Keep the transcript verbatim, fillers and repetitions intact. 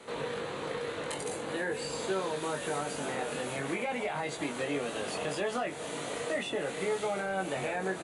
There's so much awesome happening here. We got to get high-speed video of this because there's like there's shit up here going on. The hammer.